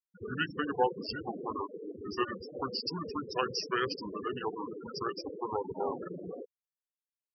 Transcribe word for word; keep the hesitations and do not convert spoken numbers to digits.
The unique thing about the Zebra printer is that it prints two to three times faster than any other food transfer printer on the market.